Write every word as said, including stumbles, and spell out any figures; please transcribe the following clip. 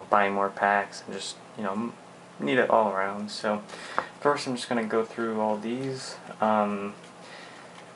buying more packs and just, you know, need it all around. So first I'm just going to go through all these. Um,